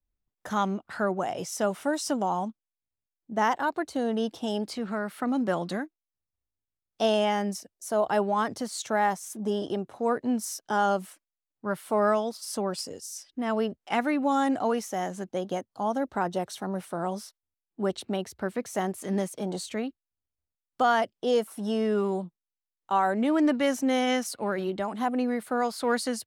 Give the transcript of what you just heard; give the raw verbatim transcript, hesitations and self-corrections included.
come her way. So first of all, that opportunity came to her from a builder. And so I want to stress the importance of referral sources. Now, we everyone always says that they get all their projects from referrals, which makes perfect sense in this industry. But if you are new in the business or you don't have any referral sources,